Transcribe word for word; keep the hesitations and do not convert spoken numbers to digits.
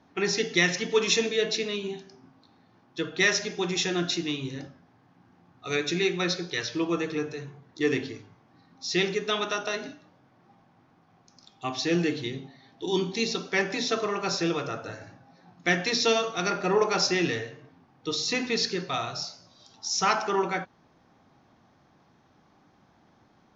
और इसके कैश की पोजीशन भी अच्छी नहीं है। जब कैश की पोजीशन अच्छी नहीं है, अगर चलिए एक बार इसके कैश फ्लो को देख लेते हैं। ये देखिए सेल कितना बताता है, ये आप सेल देखिए तो उनतीस पैंतीस सौ करोड़ का सेल बताता है। पैंतीस सौ अगर करोड़ का सेल है तो सिर्फ इसके पास सात करोड़ का